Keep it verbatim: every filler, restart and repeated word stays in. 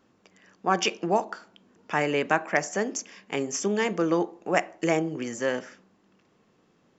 Wajek Walk Paya Lebar Crescent and Sungei Buloh Wetland Reserve